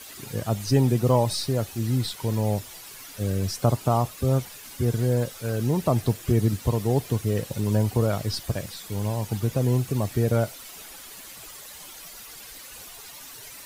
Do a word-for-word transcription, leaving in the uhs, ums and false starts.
eh, aziende grosse acquisiscono eh, start-up per, eh, non tanto per il prodotto che non è ancora espresso, no? completamente, ma per